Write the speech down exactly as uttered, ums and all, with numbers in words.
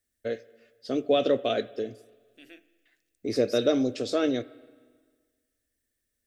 Pues, son cuatro partes Ujú. y se tardan muchos años.